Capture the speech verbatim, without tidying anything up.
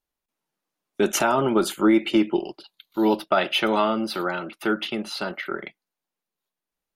The town was repeopled, ruled by Chauhans around thirteenth century.